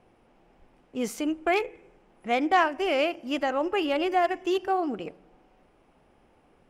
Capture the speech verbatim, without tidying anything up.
இது சிம்பிள். ரெண்டாவது, இதை ரொம்ப எளிதாக தீர்க்கவும் முடியும்.